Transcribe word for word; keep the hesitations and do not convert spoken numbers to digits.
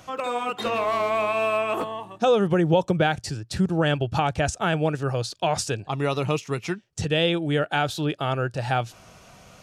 Hello, everybody. Welcome back to the Two to Ramble podcast. I am one of your hosts, Austin. I'm your other host, Richard. Today, we are absolutely honored to have